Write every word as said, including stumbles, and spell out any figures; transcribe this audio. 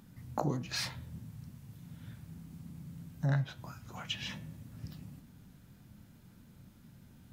Gorgeous. Absolutely gorgeous.